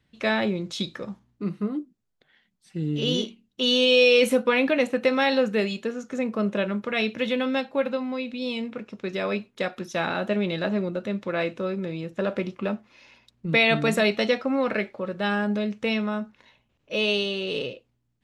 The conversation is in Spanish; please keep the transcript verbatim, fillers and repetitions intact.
chica y un chico. Ujú, sí. Y, y se ponen con este tema de los deditos, esos que se encontraron por ahí, pero yo no me acuerdo muy bien porque pues ya voy, ya pues ya terminé la segunda temporada y todo y me vi hasta la película. Pero pues Ujú, ahorita ya como recordando el tema, eh,